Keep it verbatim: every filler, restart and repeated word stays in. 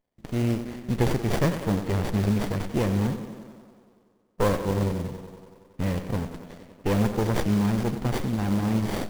que então você tem certo ponto, tem relações iniciais que é, não é? Ou, ou, é, pronto. É uma coisa assim mais educacional, mais